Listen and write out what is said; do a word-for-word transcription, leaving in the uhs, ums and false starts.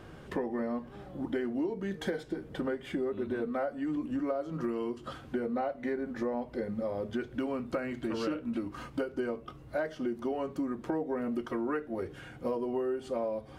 program, they will be tested to make sure that mm-hmm. they're not u utilizing drugs, they're not getting drunk and uh, just doing things they Correct. shouldn't do, that they're actually going through the program the correct way. In other words, uh,